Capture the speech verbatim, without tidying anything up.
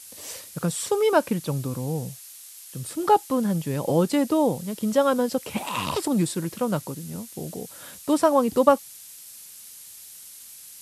약간 숨이 막힐 정도로 좀 숨가쁜 한 주예요. 어제도 그냥 긴장하면서 계속 뉴스를 틀어놨거든요. 보고 또 상황이 또 바